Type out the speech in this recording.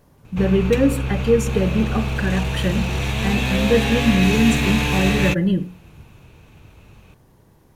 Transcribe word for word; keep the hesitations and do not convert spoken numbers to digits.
The rebels accused Deby of corruption and embezzling millions in oil revenue.